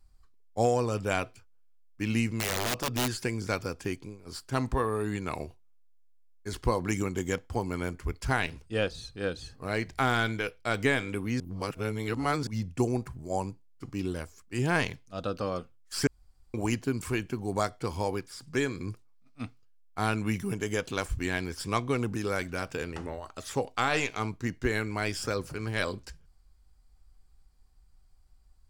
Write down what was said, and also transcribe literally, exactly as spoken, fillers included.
all of that, believe me, a lot of these things that are taken as temporary now is probably going to get permanent with time. Yes, yes. Right? And again, the reason we don't want to be left behind. Not at all. So waiting for it to go back to how it's been, mm. and we're going to get left behind. It's not going to be like that anymore. So I am preparing myself in health